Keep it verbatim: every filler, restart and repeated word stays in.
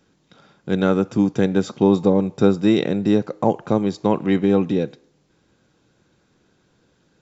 Another two tenders closed on Thursday and their outcome is not revealed yet.